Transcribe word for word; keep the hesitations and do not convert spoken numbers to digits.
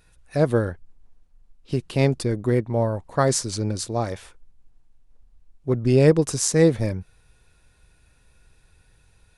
ever he came to a great moral crisis in his life, would be able to save him